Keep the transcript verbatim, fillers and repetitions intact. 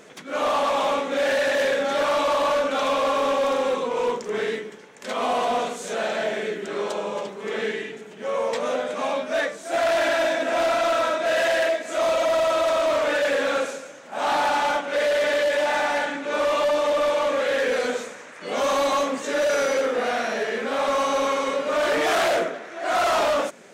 Long live your noble Queen, God save your Queen, you're the complex and victorious, happy and glorious, long to reign over you.